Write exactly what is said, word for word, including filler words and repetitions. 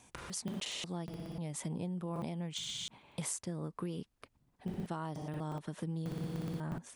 likeness and inborn energy is still Greek, and via their love of the muse.